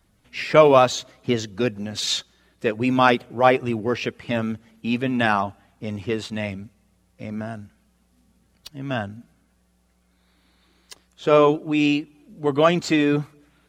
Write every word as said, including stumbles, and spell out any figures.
Show us His goodness, that we might rightly worship Him even now in His name. Amen. Amen. So we, we're going to